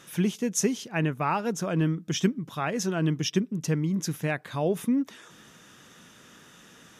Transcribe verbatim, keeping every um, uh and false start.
verpflichtet sich, eine Ware zu einem bestimmten Preis und einem bestimmten Termin zu verkaufen.